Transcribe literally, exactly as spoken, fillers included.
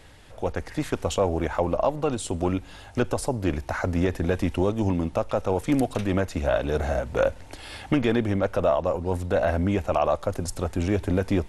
وتكثيف التشاور حول أفضل السبل للتصدي للتحديات التي تواجه المنطقة وفي مقدمتها الإرهاب. من جانبهم أكد أعضاء الوفد أهمية العلاقات الاستراتيجية التي